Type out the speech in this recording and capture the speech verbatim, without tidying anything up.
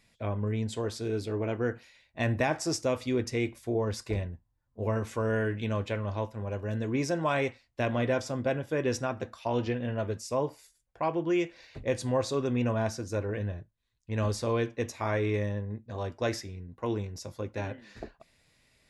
uh, marine sources or whatever. And that's the stuff you would take for skin or for, you know, general health and whatever. And the reason why that might have some benefit is not the collagen in and of itself, probably. It's more so the amino acids that are in it. You know, so it, it's high in, you know, like glycine, proline, stuff like that.